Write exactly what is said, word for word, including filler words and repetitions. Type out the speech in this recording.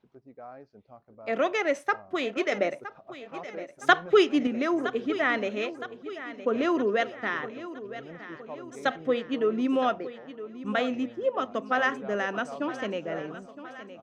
e rogere sappo e ɗiɗi ɓere sappo e ɗiɗi lewru e hitande he ko lewru wertare sappo e ɗiɗo limoɓe mbaylitima to Place de la Nation sénégalaise